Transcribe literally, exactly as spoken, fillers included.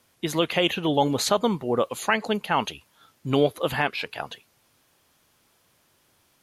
is located along the southern border of Franklin County, north of Hampshire County.